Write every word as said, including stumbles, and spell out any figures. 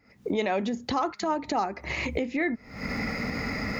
You know, just talk, talk, talk. If you're